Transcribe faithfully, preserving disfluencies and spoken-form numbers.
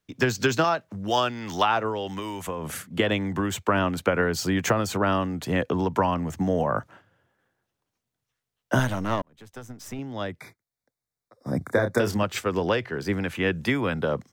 there's there's not one lateral move of getting Bruce Brown is better. So you're trying to surround LeBron with more. I don't know. It just doesn't seem like like that does much for the Lakers, even if you do end up